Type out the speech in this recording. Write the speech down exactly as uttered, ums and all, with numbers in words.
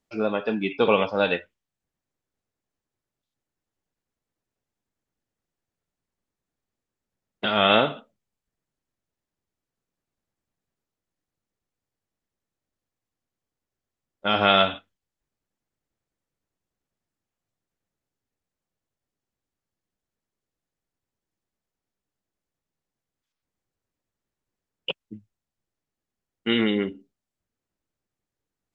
segala macam gitu kalau nggak salah deh. Heeh. Aha. Hmm.